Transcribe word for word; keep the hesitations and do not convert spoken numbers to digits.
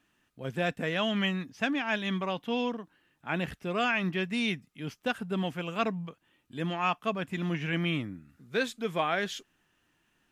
وذات يوم سمع الإمبراطور عن اختراع جديد يستخدم في الغرب لمعاقبة المجرمين. This device